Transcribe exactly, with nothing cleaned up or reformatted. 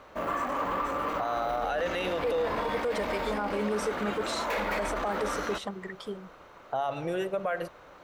अरे नहीं वो तो तो जाते कि हाँ भाई म्यूजिक में कुछ ऐसा पार्टिसिपेशन रखी है। हाँ म्यूजिक में पार्टिसिपेशन